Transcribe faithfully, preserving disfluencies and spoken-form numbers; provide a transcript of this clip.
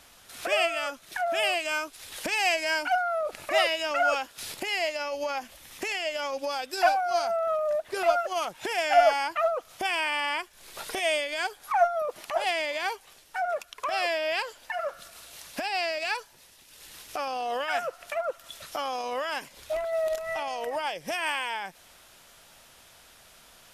Here you go. Here you go. Here you go. Here you go, boy. Here you go, boy. Here you go, boy. Good boy. Good boy. Here. Here. Here you go. Here you go. Here you go. Here you go. All right. All right. All right. Hi.